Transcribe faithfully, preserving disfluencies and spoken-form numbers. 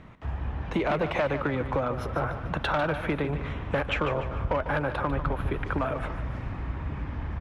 The other category of gloves are the tighter fitting, natural or anatomical fit glove.